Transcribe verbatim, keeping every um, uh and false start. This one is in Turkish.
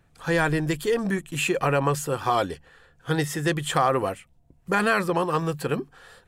hayalindeki en büyük işi araması hali. Hani size bir çağrı var. Ben her zaman anlatırım.